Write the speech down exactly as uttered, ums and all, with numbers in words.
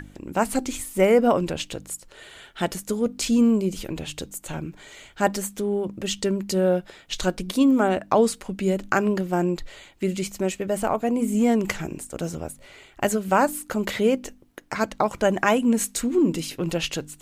Was hat dich selber unterstützt? Hattest du Routinen, die dich unterstützt haben? Hattest du bestimmte Strategien mal ausprobiert, angewandt, wie du dich zum Beispiel besser organisieren kannst oder sowas? Also was konkret hat auch dein eigenes Tun dich unterstützt?